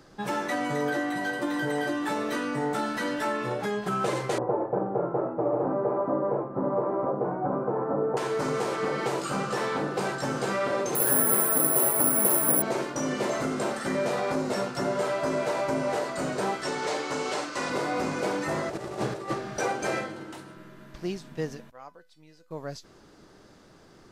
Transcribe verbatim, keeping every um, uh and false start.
Please visit Robert's Musical Restaurant.